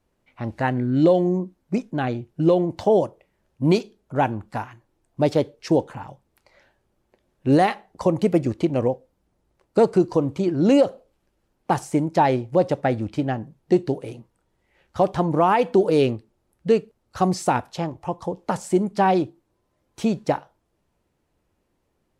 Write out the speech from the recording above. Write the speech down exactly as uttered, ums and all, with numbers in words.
แห่งการลงวินัยลงโทษนิรันดร์กาลไม่ใช่ชั่วคราวและคนที่ไปอยู่ที่นรกก็คือคนที่เลือกตัดสินใจว่าจะไปอยู่ที่นั่นด้วยตัวเองเขาทำร้ายตัวเองด้วยคำสาปแช่งเพราะเขาตัดสินใจที่จะ